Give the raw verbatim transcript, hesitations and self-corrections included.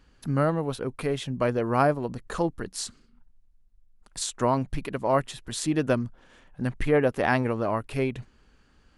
The murmur was occasioned by the arrival of the culprits. A strong picket of archers preceded them and appeared at the angle of the arcade.